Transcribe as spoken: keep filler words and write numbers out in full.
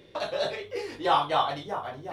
หยอกหยอกอันนี้หยอกอันนี้หยอก